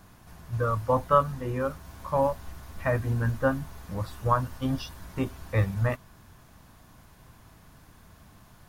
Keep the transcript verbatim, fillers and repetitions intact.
The bottom layer, called "tabimentum", was one inch thick and matte.